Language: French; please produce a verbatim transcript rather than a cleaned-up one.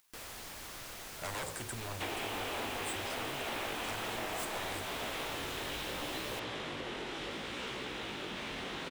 Alors que tout le monde